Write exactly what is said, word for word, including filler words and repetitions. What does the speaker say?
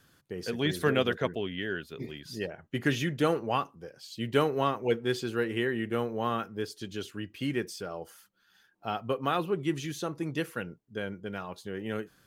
Basically, at least for another couple of years, at least. Yeah, because you don't want this. You don't want what this is right here. You don't want this to just repeat itself. Uh, but Miles Wood gives you something different than than Alex Newell. You know,